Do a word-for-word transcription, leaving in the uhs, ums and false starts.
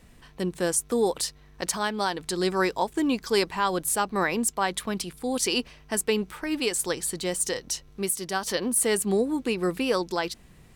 Then First Thought. A timeline of delivery of the nuclear-powered submarines by twenty forty has been previously suggested. Mister Dutton says more will be revealed later.